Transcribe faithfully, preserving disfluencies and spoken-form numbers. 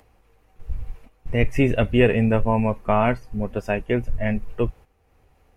Taxis appear in the form of cars, motorcycles and tuk-tuks.